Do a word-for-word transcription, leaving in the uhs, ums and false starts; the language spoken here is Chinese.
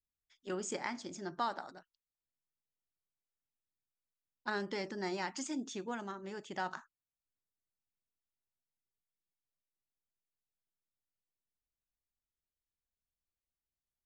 有一些安全性的报道的。嗯，对，东南亚之前你提过了吗？没有提到吧？